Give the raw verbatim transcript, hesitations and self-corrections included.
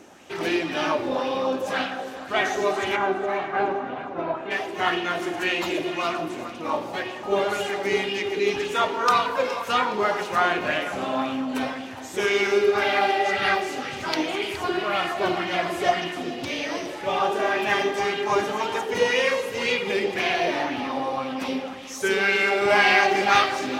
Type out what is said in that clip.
Clean the water, fresh water out for health, profit, carrying out the vein, one to profit, boys to clean, you can eat it up profit, some workers try their own. Sewage, pumping up seventy fields, water and empty poison with the fields, evening carry on. Sewage,